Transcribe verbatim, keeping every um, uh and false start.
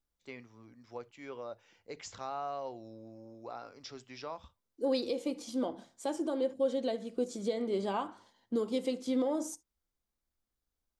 C'était une, vo- une voiture euh, extra ou euh, une chose du genre? Oui, effectivement. Ça, c'est dans mes projets de la vie quotidienne déjà. Donc, effectivement,